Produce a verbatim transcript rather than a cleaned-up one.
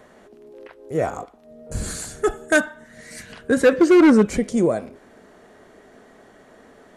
yeah. This episode is a tricky one.